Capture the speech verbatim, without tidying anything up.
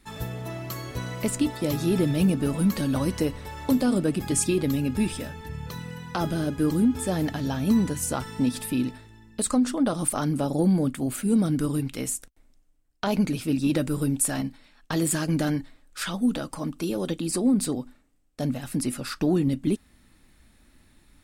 Es gibt ja jede Menge berühmter Leute und darüber gibt es jede Menge Bücher. Aber berühmt sein allein, das sagt nicht viel. Es kommt schon darauf an, warum und wofür man berühmt ist. Eigentlich will jeder berühmt sein. Alle sagen dann, schau, da kommt der oder die so und so. Dann werfen sie verstohlene Blicke.